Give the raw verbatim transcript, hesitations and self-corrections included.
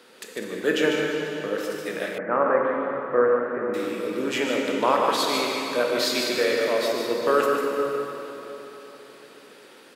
in religion, birthed in economic, birthed in the illusion of democracy that we see today across the world, birthed